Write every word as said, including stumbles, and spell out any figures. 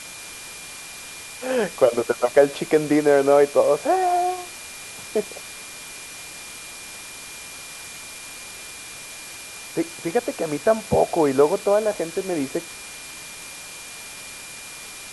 Cuando te toca el chicken dinner, ¿no? Y todos, ¡eh! Fí- Fíjate que a mí tampoco, y luego toda la gente me dice